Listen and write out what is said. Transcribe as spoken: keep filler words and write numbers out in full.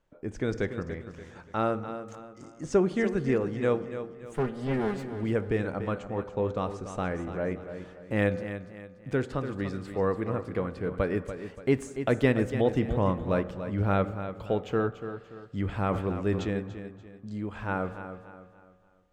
It's going to stick for me. Um, so here's the deal. You know, for years we have been a much more closed off society, right? And there's tons of reasons for it. We don't have to go into it, but it's it's again, it's multi-pronged. Like you have culture, you have religion, you have